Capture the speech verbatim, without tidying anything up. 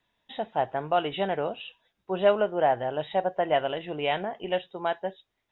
Safata amb oli generós, poseu la dorada, la ceba tallada a la juliana i les tomates